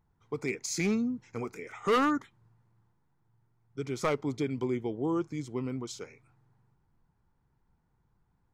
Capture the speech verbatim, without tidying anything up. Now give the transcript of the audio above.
what they had seen and what they had heard, the disciples didn't believe a word these women were saying.